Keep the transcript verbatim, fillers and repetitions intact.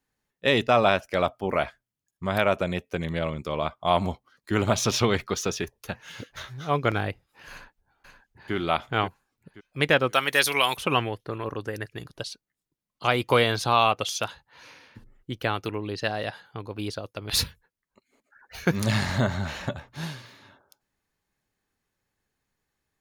ei tällä hetkellä pure. Mä herätän itteni mieluummin tuolla aamu kylmässä suihkussa sitten. Onko näin? Kyllä. Joo. Mitä, tota, miten sulla, onko sulla muuttunut rutiinit niin kuin tässä aikojen saatossa? Ikä on tullut lisää ja onko viisautta myös?